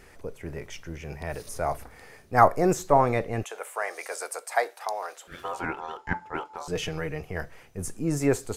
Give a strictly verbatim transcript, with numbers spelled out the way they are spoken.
put through the extrusion head itself. Now, installing it into the frame, because it's a tight tolerance position right in here, it's easiest to